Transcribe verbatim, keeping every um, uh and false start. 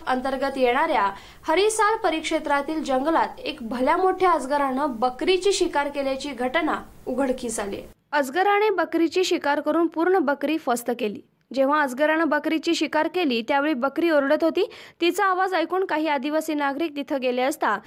अंतर्गत येणाऱ्या हरिसाल परिक्षेत्रातील जंगलात एक भल्या मोठ्या अजगरानं बकरीची शिकार केल्याची घटना उघडकीस आली। अजगराने बकरीची शिकार करून पूर्ण बकरी फस्त केली। जेव्हा अजगरानं बकरीची शिकार केली त्यावेळी बकरी ओरडत होती। तिचा आवाज ऐकून काही आदिवासी नागरिक तिथे गेले असता